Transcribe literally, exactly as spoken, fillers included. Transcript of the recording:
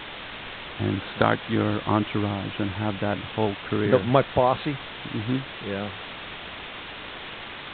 and start your entourage and have that whole career. Much posse? Mm-hmm. Yeah.